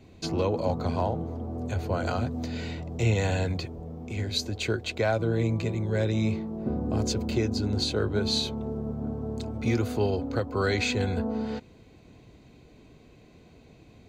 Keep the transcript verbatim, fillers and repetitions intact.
It's low alcohol, F Y I. And here's the church gathering, getting ready. Lots of kids in the service. Beautiful preparation.